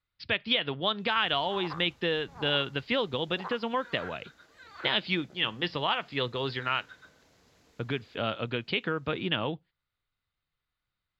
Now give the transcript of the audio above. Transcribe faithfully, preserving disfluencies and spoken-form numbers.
expect, yeah, the one guy to always make the, the, the field goal, but it doesn't work that way. Now, if you, you know, miss a lot of field goals, you're not a good uh, a good kicker, but, you know,